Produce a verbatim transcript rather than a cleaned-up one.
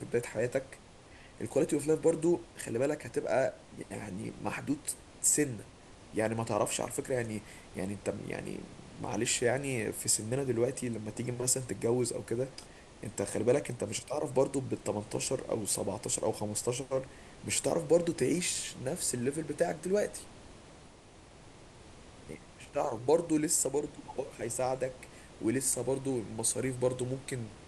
في بدايه حياتك. الكواليتي اوف لايف برضو خلي بالك هتبقى يعني محدود سنة. يعني ما تعرفش على فكرة يعني، يعني انت يعني معلش يعني في سننا دلوقتي لما تيجي مثلا تتجوز او كده، انت خلي بالك انت مش هتعرف برضو بال تمنتاشر او سبعتاشر او خمستاشر، مش هتعرف برضو تعيش نفس الليفل بتاعك دلوقتي. يعني مش هتعرف برضو، لسه برضو باباك هيساعدك، ولسه برضو المصاريف برضو ممكن